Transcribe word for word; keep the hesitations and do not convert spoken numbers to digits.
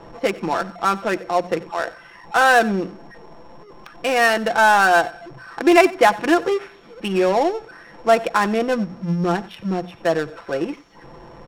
take more. I'll take, I'll take more. Um, and, uh, I mean, I definitely feel like I'm in a much, much better place